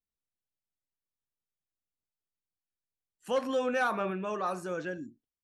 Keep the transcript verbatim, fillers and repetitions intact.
فضل ونعمة من المولى عز وجل.